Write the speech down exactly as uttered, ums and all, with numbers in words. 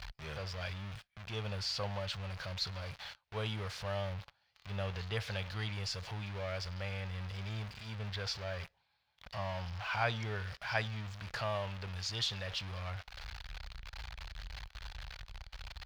Because yeah. like you've given us so much when it comes to like where you are from, you know, the different ingredients of who you are as a man, and, and even just like um, how you're how you've become the musician that you are.